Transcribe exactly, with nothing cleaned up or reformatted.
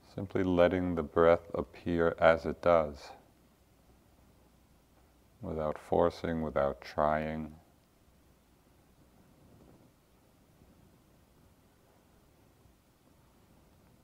Simply letting the breath appear as it does, without forcing, without trying.